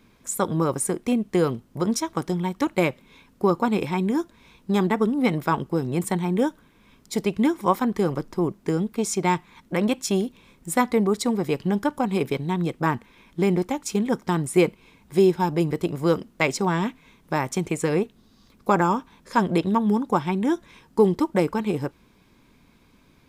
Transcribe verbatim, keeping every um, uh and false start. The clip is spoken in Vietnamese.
rộng mở và sự tin tưởng vững chắc vào tương lai tốt đẹp của quan hệ hai nước nhằm đáp ứng nguyện vọng của nhân dân hai nước. Chủ tịch nước Võ Văn Thưởng và Thủ tướng Kishida đã nhất trí ra tuyên bố chung về việc nâng cấp quan hệ Việt Nam-Nhật Bản lên đối tác chiến lược toàn diện vì hòa bình và thịnh vượng tại châu Á và trên thế giới. Qua đó, khẳng định mong muốn của hai nước cùng thúc đẩy quan hệ hợp